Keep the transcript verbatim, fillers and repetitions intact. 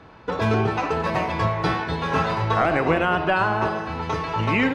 Honey, when I die, you